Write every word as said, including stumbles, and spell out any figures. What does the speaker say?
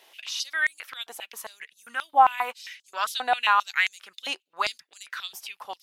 shivering throughout this episode. You know why. You also know now that I'm a complete wimp when it comes to cold